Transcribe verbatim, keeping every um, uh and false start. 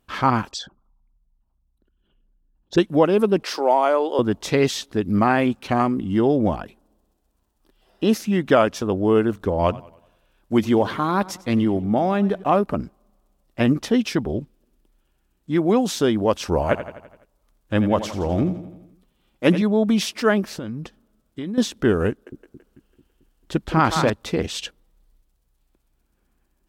heart. See, whatever the trial or the test that may come your way, if you go to the Word of God with your heart and your mind open and teachable, you will see what's right and what's wrong, and you will be strengthened in the Spirit to pass that test.